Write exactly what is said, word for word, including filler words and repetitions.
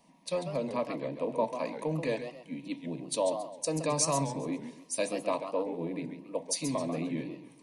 將向太平洋島國提供嘅漁業援助增加三倍，使佢達到每年六千萬美元。